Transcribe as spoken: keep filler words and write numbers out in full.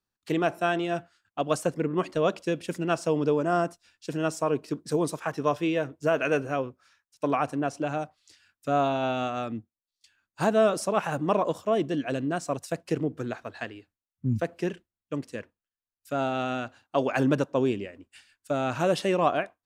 كلمات ثانية، أبغى أستثمر بالمحتوى أكتب. شفنا ناس سووا مدونات، شفنا ناس صاروا يسوون صفحات إضافية زاد عددها وتطلعات الناس لها. فهذا صراحة مرة أخرى يدل على الناس صارت تفكر مو باللحظة الحالية، تفكر لونج تيرم ف أو على المدى الطويل يعني. فهذا شيء رائع.